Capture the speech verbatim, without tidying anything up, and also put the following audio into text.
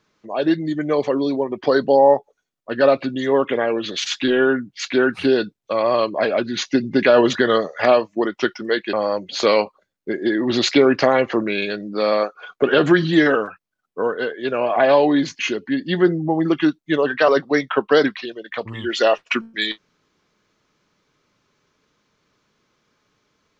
I didn't even know if I really wanted to play ball. I got out to New York and I was a scared, scared kid. Um, I, I just didn't think I was going to have what it took to make it. Um, so it, it was a scary time for me. And uh, but every year, or you know, I always ship. Even when we look at you know like a guy like Wayne Corbett who came in a couple mm. of years after me.